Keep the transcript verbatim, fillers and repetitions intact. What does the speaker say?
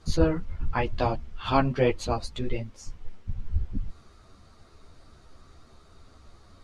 Sir, I taught hundreds of students.